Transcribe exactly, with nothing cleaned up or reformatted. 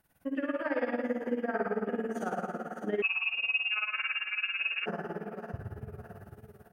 Unrhyw rai yn mynd i fewn yn gyntaf, neu